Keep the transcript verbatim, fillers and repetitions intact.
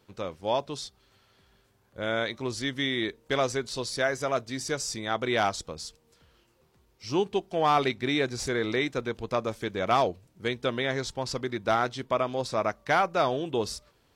votos. É, inclusive, pelas redes sociais, ela disse assim, abre aspas, junto com a alegria de ser eleita deputada federal, vem também a responsabilidade para mostrar a cada um dos